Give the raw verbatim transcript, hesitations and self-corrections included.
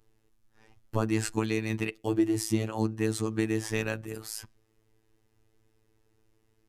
Pode escolher entre obedecer ou desobedecer a Deus.